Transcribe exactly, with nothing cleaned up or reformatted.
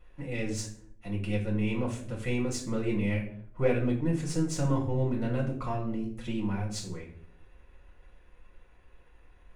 is, and he gave the name of the famous millionaire who had a magnificent summer home in another colony three miles away.